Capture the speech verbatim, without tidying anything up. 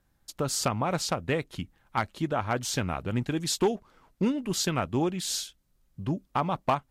Samara Sadek, aqui da Rádio Senado. Ela entrevistou um dos senadores do Amapá,